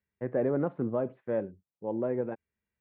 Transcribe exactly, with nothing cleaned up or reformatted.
هي تقريبا نفس الفايبس فعلا، والله يا جدع.